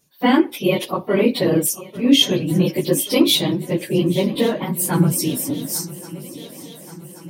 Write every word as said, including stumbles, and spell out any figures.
Fan-theatre operators usually make a distinction between winter and summer seasons.